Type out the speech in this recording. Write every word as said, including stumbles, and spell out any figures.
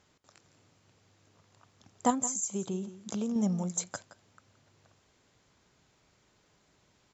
танцы зверей длинный мультик